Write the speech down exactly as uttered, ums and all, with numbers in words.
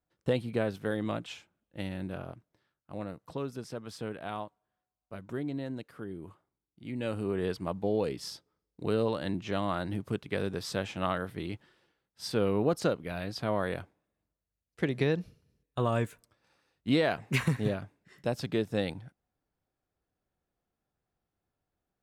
thank you guys very much. And uh, I want to close this episode out by bringing in the crew. You know who it is, my boys, Will and John, who put together this sessionography. So what's up, guys? How are you? Pretty good. Alive. Yeah, yeah. That's a good thing.